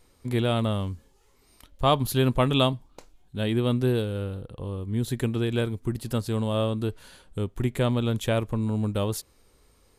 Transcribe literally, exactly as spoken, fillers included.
இங்கெல்லாம் ஆனால் பாப்போம் சில நேரம் பண்ணலாம். நான் இது வந்து மியூசிக்ன்றது எல்லாருக்கும் பிடிச்சி தான் செய்யணும். அதை வந்து பிடிக்காமல் எல்லாம் ஷேர் பண்ணணுமென்ற அவசியம்